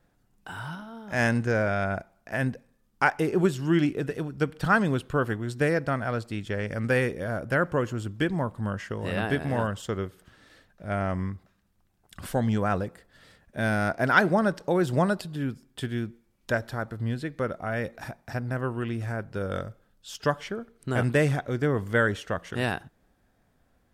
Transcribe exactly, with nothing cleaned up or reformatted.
Oh. And uh, and I, it was really it, it, the timing was perfect because they had done L S D J and they uh, their approach was a bit more commercial yeah, and a bit yeah, more yeah. sort of um, formulaic. Uh, and I wanted always wanted to do to do that type of music, but I ha- had never really had the structure. No. And they ha- they were very structured. Yeah.